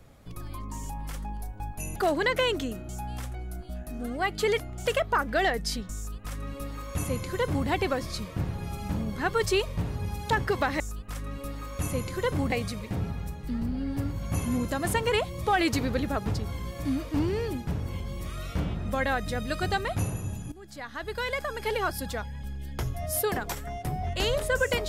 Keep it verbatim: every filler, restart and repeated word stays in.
कहूना कहीं मु एक्चुअली टिके पागल अच्छी सेठी गोटे बुढ़ाटे बसची मु भाबुची ताको बाहर सेठी गोटे बुढ़ाई जीवी मु तम संगे पळी जीवी बोली भाबुची बड़ अजब लोक तमे मु जहा भी कहले तमे खाली हसुच सुन ए सब टेंशन